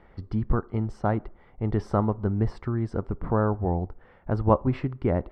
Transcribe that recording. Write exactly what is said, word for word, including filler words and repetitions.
deeper insight into some of the mysteries of the prayer world as what we should get